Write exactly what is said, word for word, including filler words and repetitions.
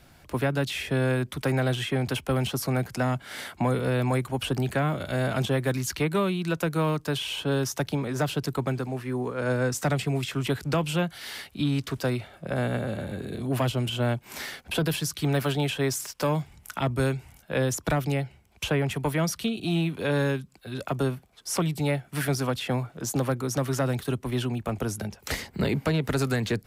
Powiadać. Tutaj należy się też pełen szacunek dla mo- mojego poprzednika Andrzeja Garlickiego i dlatego też z takim zawsze tylko będę mówił, staram się mówić o ludziach dobrze i tutaj e, uważam, że przede wszystkim najważniejsze jest to, aby e, sprawnie przejąć obowiązki i e, aby solidnie wywiązywać się z, nowego, z nowych zadań, które powierzył mi pan prezydent. No i panie prezydencie,